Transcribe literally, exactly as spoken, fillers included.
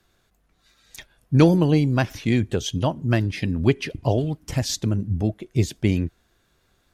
Normally Matthew does not mention which Old Testament book is being